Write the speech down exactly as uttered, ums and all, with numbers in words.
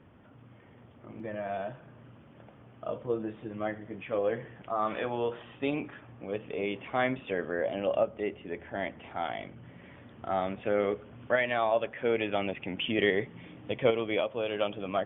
I'm gonna upload this to the microcontroller. Um, it will sync with a time server and it'll update to the current time. Um, so right now all the code is on this computer. The code will be uploaded onto the microcontroller.